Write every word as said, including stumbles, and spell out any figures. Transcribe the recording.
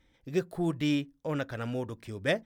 gĩkundi ona kana mũndũ kĩũmbe